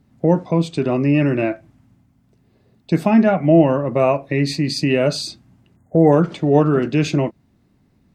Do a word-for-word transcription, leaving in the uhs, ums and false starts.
or posted on the Internet. To find out more about A C C S or to order additional